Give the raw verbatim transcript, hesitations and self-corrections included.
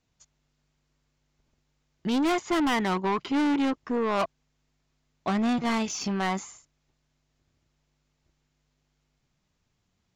皆様のご協力をお願いします。